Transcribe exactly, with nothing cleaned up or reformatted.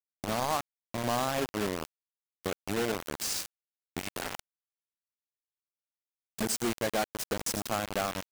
Not my will, but yours be done. This week I got to spend some time down in